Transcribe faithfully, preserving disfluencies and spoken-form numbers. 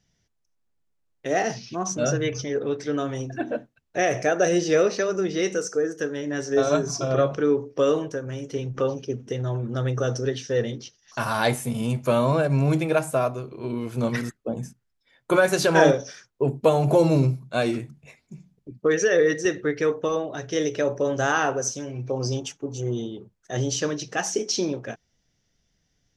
É? Nossa, não sabia que tinha outro nome ainda. É, cada região chama de um jeito as coisas também, né? Às vezes o Aham. próprio pão também tem pão que tem nom- nomenclatura diferente. Ai, sim, pão é muito engraçado os nomes dos pães. Como é que vocês chamam É, o pão comum aí? pois é, eu ia dizer, porque o pão, aquele que é o pão da água, assim, um pãozinho tipo de. A gente chama de cacetinho, cara.